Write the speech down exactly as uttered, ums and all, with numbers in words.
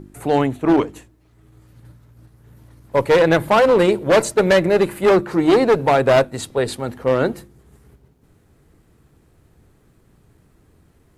flowing through it. Okay, and then finally, what's the magnetic field created by that displacement current?